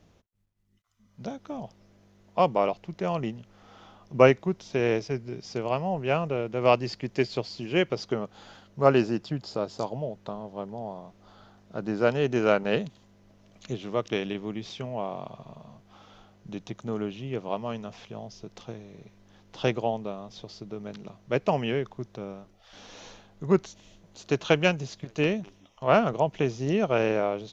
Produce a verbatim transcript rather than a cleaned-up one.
D'accord. Ah bah alors tout est en ligne. Bah écoute, c'est c'est- c'est vraiment bien de- d'avoir discuté sur ce sujet parce que moi les études ça, ça remonte hein, vraiment à, à des années et des années. Et je vois que l'é- l'évolution a- des technologies a vraiment une influence très très grande hein, sur ce domaine-là. Bah tant mieux, écoute. euh, écoute, c'était très bien de discuter. Ouais, un grand plaisir et euh,